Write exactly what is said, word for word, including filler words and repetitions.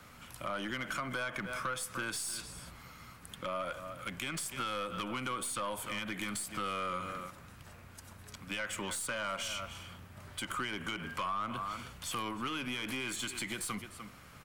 Uh, you're going to come back and press this uh, against the, the window itself and against the, the actual sash to create a good bond. So really the idea is just to get some